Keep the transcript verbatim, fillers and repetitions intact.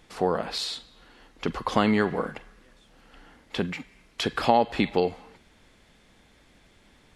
for us to proclaim your word, to, to call people